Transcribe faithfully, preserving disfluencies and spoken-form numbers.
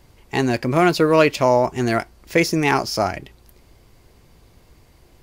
and the components are really tall and they're facing the outside.